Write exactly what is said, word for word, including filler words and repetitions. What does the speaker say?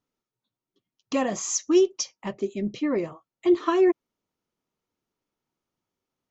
Get a suite at the Imperial and hire